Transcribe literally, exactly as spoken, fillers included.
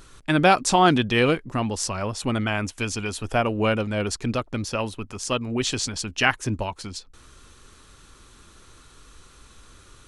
And about time to do it, grumbles Silas, when a man's visitors, without a word of notice, conduct themselves with the sudden viciousness of jacks in boxes.